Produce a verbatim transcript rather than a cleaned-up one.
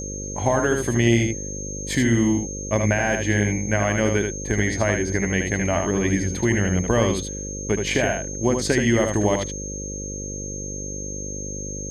harder for me to imagine. Now, I know that Timmy's height is going to make him not really, he's a tweener in the pros, but Chet, what say you after watching